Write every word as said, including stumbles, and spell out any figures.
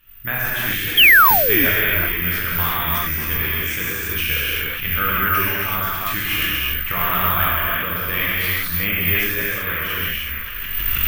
Massachusetts, state after Mister Hawkins inhibited citizenship in her original constitution, drawn up by the Thames, made his declaration.